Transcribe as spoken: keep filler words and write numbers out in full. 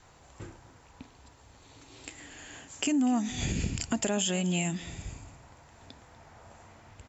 кино отражение